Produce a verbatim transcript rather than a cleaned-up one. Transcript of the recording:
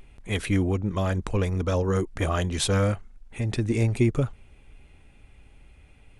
"If you wouldn't mind pulling the bell rope behind you, sir," hinted the innkeeper.